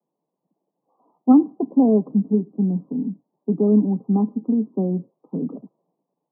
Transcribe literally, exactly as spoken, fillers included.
Once the player completes a mission, the game automatically saves progress.